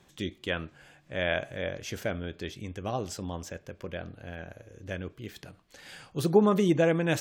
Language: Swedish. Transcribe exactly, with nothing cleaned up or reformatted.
stycken eh, tjugofem minuters intervall som man sätter på den, eh, den uppgiften. Och så går man vidare med nästa